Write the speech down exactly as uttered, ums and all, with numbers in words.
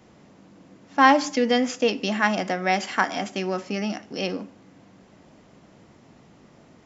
five students stayed behind at the rest hut as they were feeling ill